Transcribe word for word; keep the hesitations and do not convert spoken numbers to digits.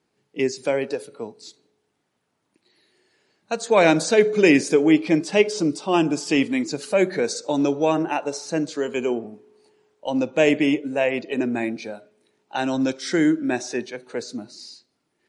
is very difficult. That's why I'm so pleased that we can take some time this evening to focus on the one at the centre of it all, on the baby laid in a manger, and on the true message of Christmas.